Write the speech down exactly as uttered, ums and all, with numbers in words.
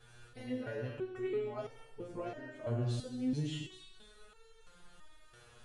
and I love to create life with writers, artists, and musicians.